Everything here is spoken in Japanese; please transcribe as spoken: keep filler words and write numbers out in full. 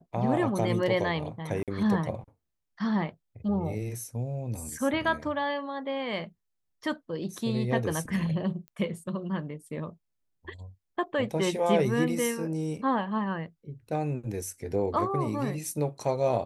ああ、夜も赤み眠れないみとかが、たいな。かゆみとはい。か。はい。もう、ええ、そうなんでそれがトすね。ラウマで、ちょっと生それ嫌できたくなくすね。なって、そうなんですよ。あ、かといって自私はイギリ分で、はいスにはいはい。いたんですけど、ああ、逆にイはい。ギリスの蚊が